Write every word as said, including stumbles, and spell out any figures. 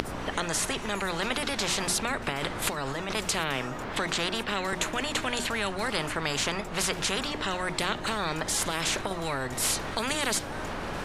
on the Sleep Number limited edition smart bed for a limited time. For J D Power twenty twenty-three award information, visit j d power dot com slash awards. Only at a